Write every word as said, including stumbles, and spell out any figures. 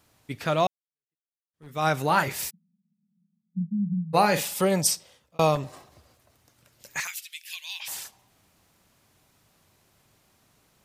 be cut off. Revive life. Life, friends, um, have to be cut off.